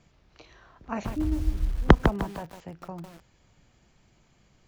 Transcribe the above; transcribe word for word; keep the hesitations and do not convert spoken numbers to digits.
афина сделка мотоцикл